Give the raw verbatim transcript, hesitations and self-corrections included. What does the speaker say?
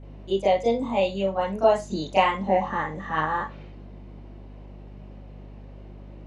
你就真係要搵個時間去行下。